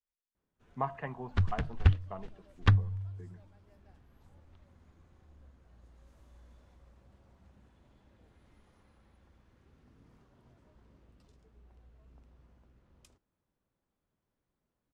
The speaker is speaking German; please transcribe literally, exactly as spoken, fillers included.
Macht keinen großen Preisunterschied, wann ich das buche. Deswegen.